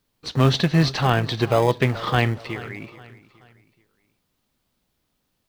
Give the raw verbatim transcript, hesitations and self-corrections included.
most of his time to developing Heim theory.